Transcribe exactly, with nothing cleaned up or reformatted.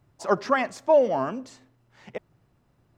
are transformed